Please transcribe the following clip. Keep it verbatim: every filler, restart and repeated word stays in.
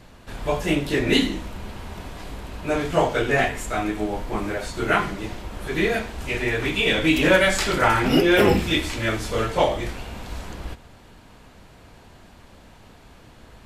Vad tänker ni när vi pratar lägsta nivå på en restaurang? För det är det vi är. Vi är restauranger och livsmedelsföretag.